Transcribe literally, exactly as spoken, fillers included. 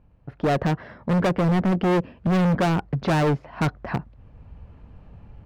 किया था। उनका कहना था कि ये उनका जायज हक था।